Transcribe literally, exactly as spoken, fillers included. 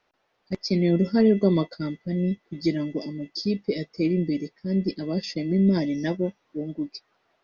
Hakenewe uruhare rw'amakampani kugira ngo amakipe atere imbere kandi abashoyemo imari nabo bunguke